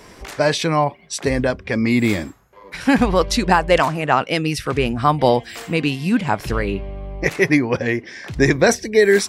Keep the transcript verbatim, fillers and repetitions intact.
professional stand-up comedian. Well, too bad they don't hand out Emmys for being humble. Maybe you'd have three. Anyway, the investigators